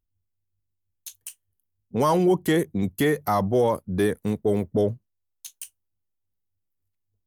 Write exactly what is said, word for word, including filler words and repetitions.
Nwa nwoke nke abụọ dị mkpụmkpụ.